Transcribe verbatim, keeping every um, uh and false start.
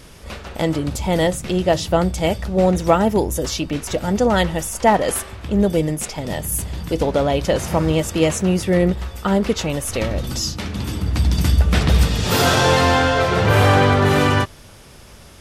And in tennis, Iga Swiatek warns rivals as she bids to underline her status in the women's tennis. With all the latest from the S B S Newsroom, I'm Katrina Stirrett.